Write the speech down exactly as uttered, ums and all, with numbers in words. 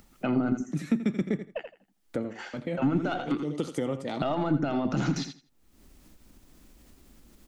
تمام. تمام. طب ما انت طلبت اختيارات يا عم. اه ما انت ما طلبتش